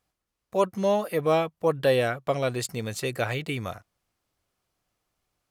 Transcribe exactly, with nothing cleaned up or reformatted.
पद्म एबा पद्दाया बांलादेशनि मोनसे गाहाय दैमा।